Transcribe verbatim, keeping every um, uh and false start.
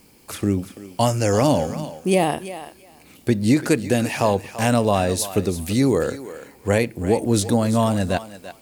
through on their own. Yeah. But you could then help analyze for the viewer, right, what was going on in that